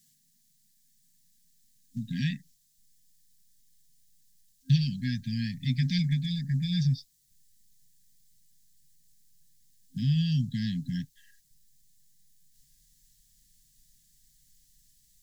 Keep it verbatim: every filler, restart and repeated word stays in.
Ok. Ah, ok, está bien. ¿Y qué tal, qué tal, qué tal esas? Ah, ok, ok.